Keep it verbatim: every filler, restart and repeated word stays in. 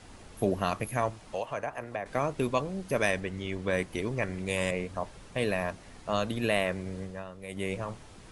phù hợp hay không. Ủa hồi đó anh bà có tư vấn cho bà về nhiều về kiểu ngành nghề học hay là ờ, đi làm ờ, nghề gì không?